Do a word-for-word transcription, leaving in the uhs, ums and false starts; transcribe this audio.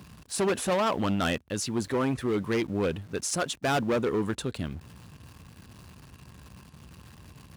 So it fell out one night, as he was going through a great wood, that such bad weather overtook him,